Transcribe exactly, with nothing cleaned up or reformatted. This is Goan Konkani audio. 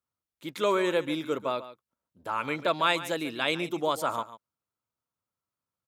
कितलो वेळ रे बील करपाक? धा मिण्टां मायज जालीं लायनींत उबो आसां हांव.